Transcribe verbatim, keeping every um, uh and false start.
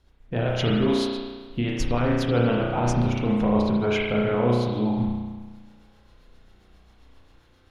Wer hat schon Lust, je zwei zueinander passende Strümpfe aus dem Wäscheberg herauszusuchen?